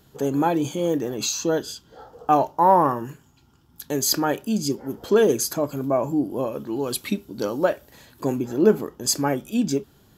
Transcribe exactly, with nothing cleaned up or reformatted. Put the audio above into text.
with a mighty hand and a stretched out arm, and smite Egypt with plagues, talking about who uh, the Lord's people, the elect, going to be delivered, and smite Egypt